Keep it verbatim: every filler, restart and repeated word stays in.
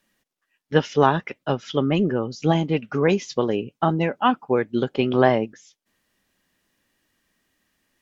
The flock of flamingos landed gracefully on their awkward-looking legs.